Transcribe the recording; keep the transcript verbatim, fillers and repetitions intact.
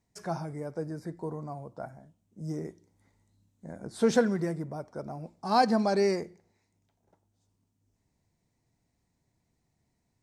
کہا گیا تھا جیسے کورونا ہوتا ہے. یہ سوشل میڈیا کی بات کر رہا ہوں. آج ہمارے